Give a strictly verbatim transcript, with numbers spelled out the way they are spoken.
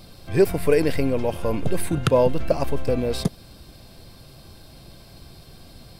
Heel veel verenigingen in Lochem, de voetbal, de tafeltennis.